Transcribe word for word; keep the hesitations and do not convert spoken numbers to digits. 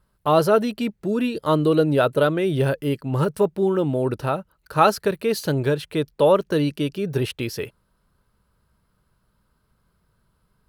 आज़ादी की पूरी आंदोलन यात्रा में यह एक महत्वपूर्ण मोड़ था, खास करके संघर्ष के तौर तरीके की दृष्टि से।